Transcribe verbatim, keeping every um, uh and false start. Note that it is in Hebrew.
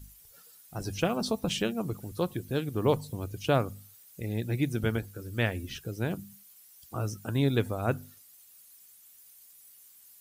אז אפשר לעשות את השיר גם בקבוצות יותר גדולות, זאת אומרת אפשר, נגיד זה באמת כזה מאה איש כזה, אז אני לבד,